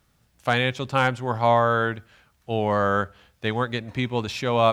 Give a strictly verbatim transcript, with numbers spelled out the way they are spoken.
financial times were hard, or they weren't getting people to show up